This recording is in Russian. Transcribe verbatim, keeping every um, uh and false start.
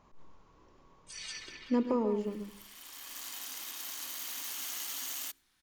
на паузу